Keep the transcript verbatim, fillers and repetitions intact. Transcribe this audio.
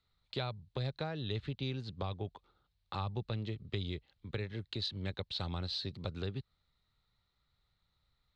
کیٛاہ بہٕ ہیٚکا لیٖفی ٹیلز باغُک آبہٕ پنٛبچھ بییٚہِ بریٚنڑ کِس میکَپ سامانس سۭتۍ بدلٲوِتھ؟